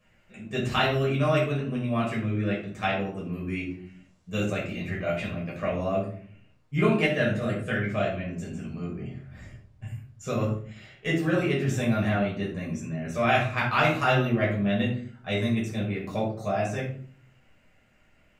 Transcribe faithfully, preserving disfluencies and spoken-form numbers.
The title, you know, like when when you watch a movie, like the title of the movie does like the introduction, like the prologue. You don't get that until like thirty-five minutes into the movie. So it's really interesting on how he did things in there. So I I highly recommend it. I think it's going to be a cult classic.